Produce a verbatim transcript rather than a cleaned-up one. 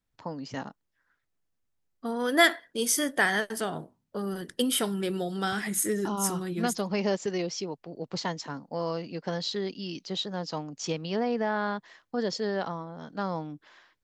碰一下。哦，那你是打那种呃英雄联盟吗？还是什啊，么游戏？那种回合制的游戏我不我不擅长，我有可能是一就是那种解谜类的啊，或者是呃那种